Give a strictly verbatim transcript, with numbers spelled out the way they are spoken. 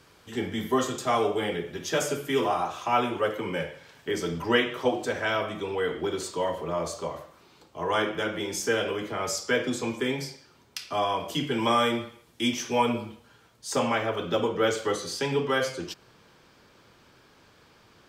You can be versatile with wearing it. The Chesterfield I highly recommend. It's a great coat to have. You can wear it with a scarf, without a scarf. All right, that being said, I know we kind of sped through some things. Uh, keep in mind, each one, some might have a double breast versus single breast.